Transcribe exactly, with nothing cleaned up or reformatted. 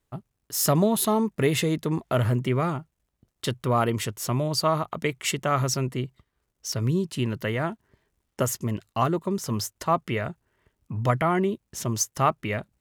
समोसां प्रेषयितुम् अर्हन्ति वा? चत्वारिंशत् समोसाः अपेक्षिताः सन्ति। समीचीनतया तस्मिन् आलुकं संस्थाप्य बटाणि संस्थाप्य